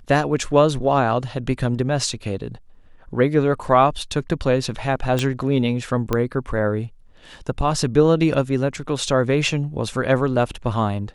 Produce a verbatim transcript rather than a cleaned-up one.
That which was wild had become domesticated. Regular crops took the place of haphazard gleanings from brake or prairie. The possibility of electrical starvation was forever left behind.